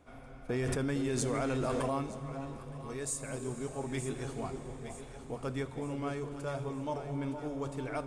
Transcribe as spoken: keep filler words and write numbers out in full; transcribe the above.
فيتميز على الأقران ويسعد بقربه الإخوان، وقد يكون ما يؤتاه المرء من قوة العقل